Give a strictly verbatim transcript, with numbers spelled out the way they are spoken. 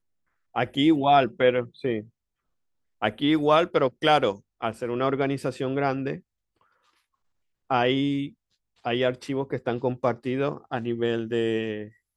Aquí igual, pero sí, aquí igual, pero claro, al ser una organización grande, hay, hay archivos que están compartidos a nivel de,